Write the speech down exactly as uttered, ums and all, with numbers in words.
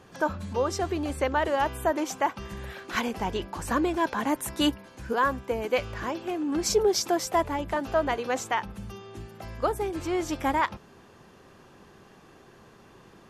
と猛暑日に迫る暑さでした。晴れたり小雨がばらつき、不安定で大変ムシムシとした体感となりました。ごぜんじゅうじから